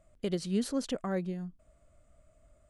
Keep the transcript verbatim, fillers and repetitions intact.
It is useless to argue.